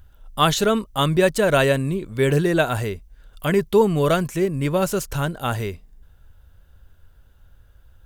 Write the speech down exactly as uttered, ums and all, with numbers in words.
आश्रम आंब्याच्या रायांनी वेढलेला आहे आणि तो मोरांचे निवासस्थान आहे.